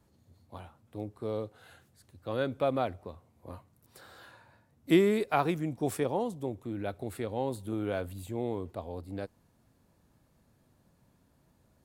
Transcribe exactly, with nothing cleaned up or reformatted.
Voilà, donc euh, c'est quand même pas mal, quoi. Voilà. Et arrive une conférence, donc euh, la conférence de la vision euh, par ordinateur.